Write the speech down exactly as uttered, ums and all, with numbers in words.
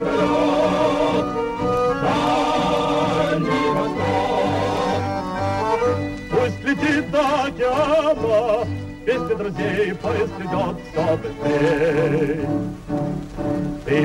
Пусть летит до океана, песня друзей, поезд идет все быстрей.